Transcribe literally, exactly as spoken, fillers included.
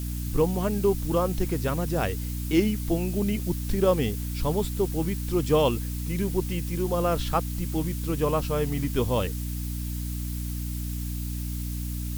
ব্রহ্মাণ্ড পুরাণ থেকে জানা যায়, এই পঙ্গুনি উত্থিরমে সমস্ত পবিত্র জল তিরুপতি তিরুমালার সাতটি পবিত্র জলাশয়ে মিলিত হয়।